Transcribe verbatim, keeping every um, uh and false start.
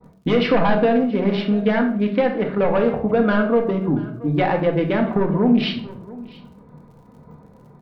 یه شوهر داریم بهش میگم یکی از اخلاقای خوب من رو بگو، میگه اگه بگم پر رو میشی.